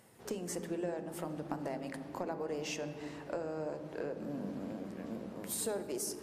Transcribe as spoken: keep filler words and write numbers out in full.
things that we learned from the pandemic, collaboration, uh, um, service